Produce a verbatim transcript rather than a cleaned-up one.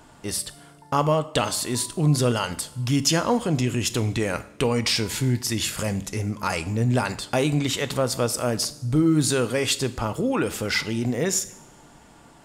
ist. Aber das ist unser Land. Geht ja auch in die Richtung, der Deutsche fühlt sich fremd im eigenen Land. Eigentlich etwas, was als böse rechte Parole verschrien ist,